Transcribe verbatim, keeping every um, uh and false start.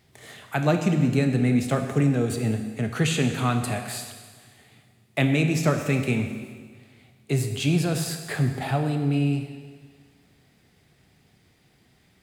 I'd like you to begin to maybe start putting those in, in a Christian context and maybe start thinking, is Jesus compelling me